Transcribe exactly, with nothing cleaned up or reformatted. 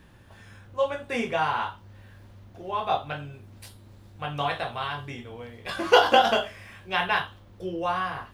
โรแมนติกอ่ะกูว่าแบบมันมันน้อยแต่มากดีนะเว้ยงั้นอ่ะกูว่า